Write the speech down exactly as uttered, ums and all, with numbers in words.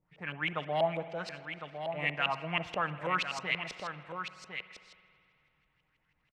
You can read along with us and read along. And uh, we want to start in verse six. We want to start in verse six.